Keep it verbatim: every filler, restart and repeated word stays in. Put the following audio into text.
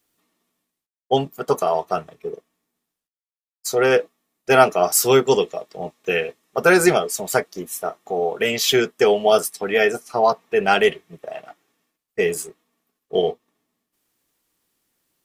音符とかはわかんないけど。それでなんか、そういうことかと思って、まあ、とりあえず今、そのさっき言ってた、こう、練習って思わず、とりあえず触って慣れるみたいなフェーズを、